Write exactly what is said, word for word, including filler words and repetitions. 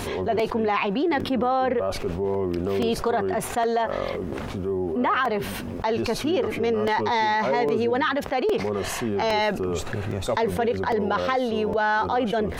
لديكم لاعبين كبار في كرة السلة، نعرف الكثير من هذه ونعرف تاريخ الفريق المحلي وأيضا